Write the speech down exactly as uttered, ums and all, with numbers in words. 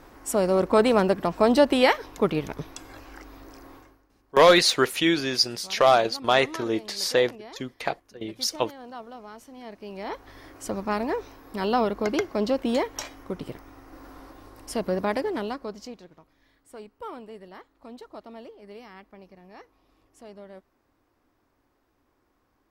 So இது ஒரு கொதி வந்துக்கிட்டோம், கொஞ்சம் தீயை கூட்டிடுறேன். Royce refuses and strives mightily to save the two captives of. வந்து அவ்வளோ வாசனையாக இருக்கீங்க. ஸோ இப்போ பாருங்கள், நல்லா ஒரு கொதி, கொஞ்சம் தீயை கூட்டிக்கிறேன். ஸோ இப்போ இது பாட்டுக்கு நல்லா கொதிச்சிட்டு இருக்கட்டும். ஸோ இப்போ வந்து இதில் கொஞ்சம் கொத்தமல்லி இதிலேயே ஆட் பண்ணிக்கிறேங்க. ஸோ இதோட